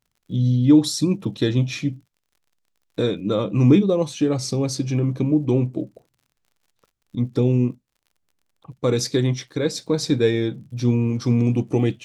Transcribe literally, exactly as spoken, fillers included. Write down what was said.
E eu sinto que a gente, é, na- no meio da nossa geração, essa dinâmica mudou um pouco. Então, parece que a gente cresce com essa ideia de um, de um mundo prometido,